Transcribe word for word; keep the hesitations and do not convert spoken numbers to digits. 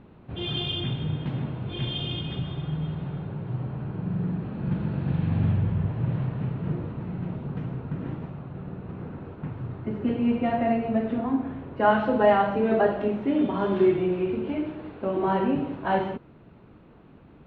इसके लिए क्या करेंगे बच्चों, हम चार सौ बयासी में बत्तीस से भाग दे देंगे, ठीक है। तो हमारी आज